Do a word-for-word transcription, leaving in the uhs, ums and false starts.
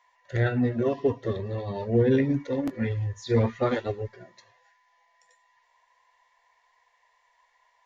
Tre anni dopo tornò a Wellington e iniziò a fare l'avvocato.